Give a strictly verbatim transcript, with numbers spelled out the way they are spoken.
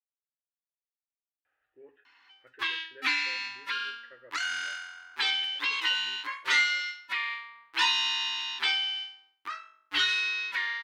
Dort hatte der Klettbaum mehrere Karabiner, die nicht alle Vermögen einhaben.